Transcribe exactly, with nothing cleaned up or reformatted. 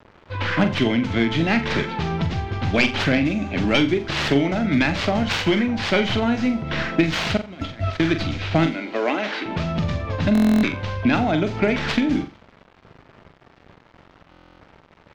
I joined Virgin Active. Weight training, aerobics, sauna, massage, swimming, socializing. There's so much activity, fun and variety. And now I look great too.